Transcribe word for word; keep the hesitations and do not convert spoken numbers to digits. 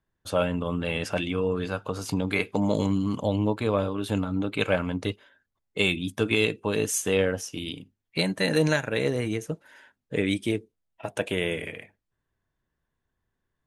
no saben dónde salió esas cosas, sino que es como un hongo que va evolucionando que realmente he visto que puede ser, si gente en las redes y eso, eh, vi que hasta que